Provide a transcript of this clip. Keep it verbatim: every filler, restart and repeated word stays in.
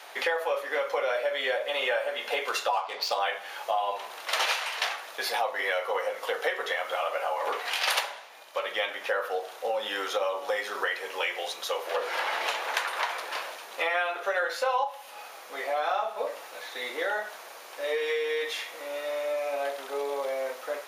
Be careful if you're going to put a heavy, uh, any uh, heavy paper stock inside. Um, this is how we uh, go ahead and clear paper jams out of it, however. But again, be careful. Only use uh, laser-rated labels and so forth. And the printer itself, we have, oh, let's see here, page, and I can go and print